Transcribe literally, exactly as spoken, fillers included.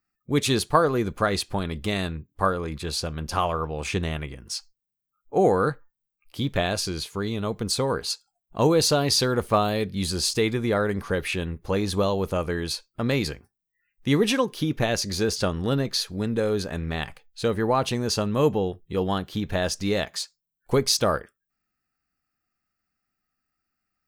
which is partly the price point again, partly just some intolerable shenanigans. Or, KeePass is free and open source. O S I certified, uses state-of-the-art encryption, plays well with others, amazing. The original KeePass exists on Linux, Windows, and Mac, so if you're watching this on mobile, you'll want KeePass D X. Quick start.